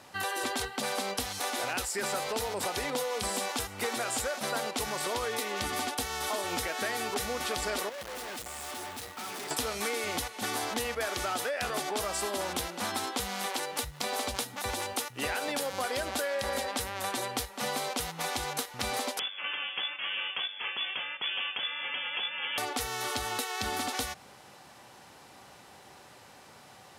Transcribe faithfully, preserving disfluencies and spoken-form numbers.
Gracias a todos los amigos que me aceptan como soy, aunque tengo muchos errores. Han visto en mí mi verdadero corazón. Y ánimo, pariente.